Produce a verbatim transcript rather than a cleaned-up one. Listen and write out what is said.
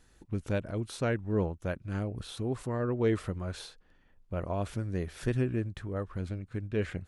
with that outside world that now was so far away from us, but often they fitted into our present condition.